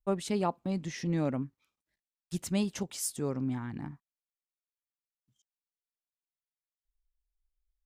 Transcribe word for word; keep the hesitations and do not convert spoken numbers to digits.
böyle bir şey yapmayı düşünüyorum. Gitmeyi çok istiyorum yani.